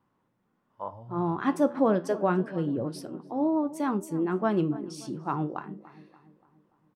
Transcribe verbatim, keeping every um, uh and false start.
哦，哦啊，这破了这关可以有什么？哦，这样子，难怪你们喜欢玩。